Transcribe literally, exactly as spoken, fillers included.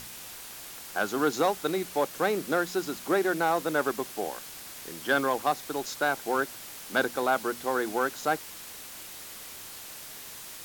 As a result, the need for trained nurses is greater now than ever before. In general hospital staff work, medical laboratory work, psych...